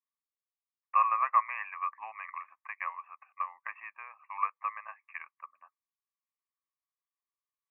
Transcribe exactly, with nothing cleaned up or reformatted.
Talle väga meeldivad loomingulised tegevused nagu käsitöö, luuletamine, kirjutamine.